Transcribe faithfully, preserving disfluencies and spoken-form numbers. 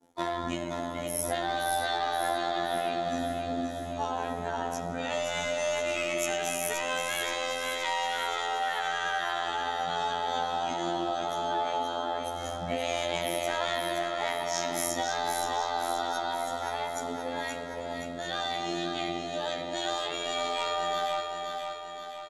You decide are not ready to sail. You are it is time that you start to like the night in the night.